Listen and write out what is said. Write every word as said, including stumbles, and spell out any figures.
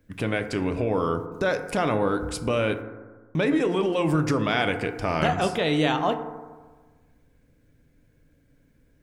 connected with horror. That kind of works, but maybe a little over dramatic at times. That, okay, yeah. I'll,